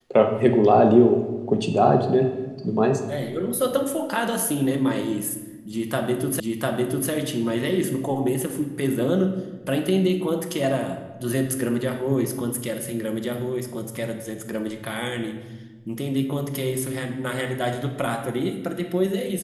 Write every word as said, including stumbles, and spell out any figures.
para regular ali a quantidade, né? Tudo mais. É, eu não sou tão focado assim, né? Mas de tá bem tudo, de tá bem tudo certinho. Mas é isso, no começo eu fui pesando para entender quanto que era duzentos gramas de arroz, quanto que era cem gramas de arroz, quanto que era duzentos gramas de carne. Entender quanto que é isso rea- na realidade do prato ali, para depois é isso.